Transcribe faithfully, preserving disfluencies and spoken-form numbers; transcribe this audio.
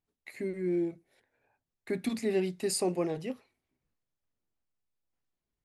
que, que toutes les vérités sont bonnes à dire.